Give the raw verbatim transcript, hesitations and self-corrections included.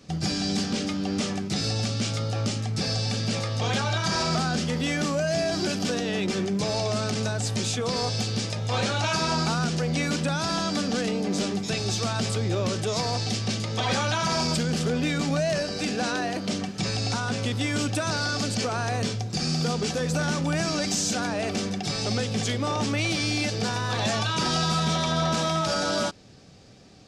I'd give you everything and more, and that's for sure. I'd bring you diamond rings and things right to your door. To thrill you with delight, I'd give you diamonds bright. There'll be days that will excite and make you dream of me at night.